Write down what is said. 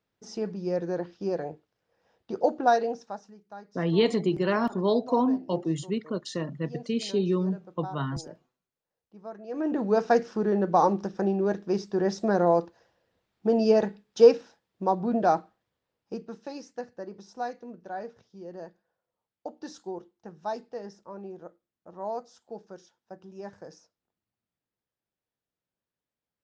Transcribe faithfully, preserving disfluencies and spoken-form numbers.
C-beheerde regering. Die opleidingsfaciliteiten... Wij jitten die graag welkom op uw wekelijkse repetitiejong op woensdag. Die waarnemende hoofuitvoerende beampte van die Noordwes Toerisme Raad, meneer Jeff Mabunda, het bevestig dat die besluit om bedrywighede op te skort te wyte is aan die raadskoffers wat leeg is.